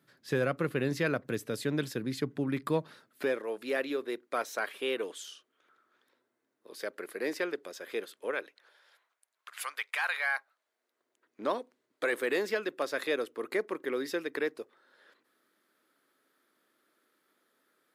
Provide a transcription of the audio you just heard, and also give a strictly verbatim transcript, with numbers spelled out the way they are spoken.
se dará preferencia a la prestación del servicio público ferroviario de pasajeros. O sea, preferencia al de pasajeros, órale. Son de carga. No, preferencia al de pasajeros. ¿Por qué? Porque lo dice el decreto.